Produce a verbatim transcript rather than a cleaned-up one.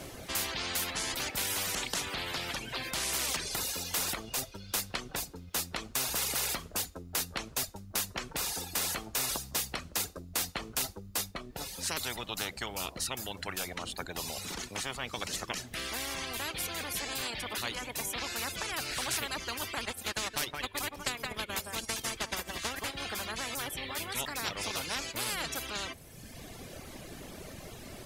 さあということで今日はさんぼん取り上げましたけども、吉田さんいかがでしたか？うーん、ダークソウルスリーちょっと取り上げてすごくやっぱり面白いなって思ったんですけど、はいはい、この機会にまだ宣伝会とかゴールデンウィークの長いお休みもありますから、そうだね、ねちょっと